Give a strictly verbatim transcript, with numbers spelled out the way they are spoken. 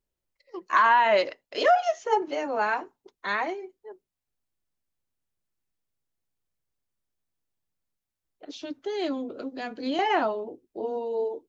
Ai, eu ia saber lá. Ai, eu chutei o, o Gabriel, o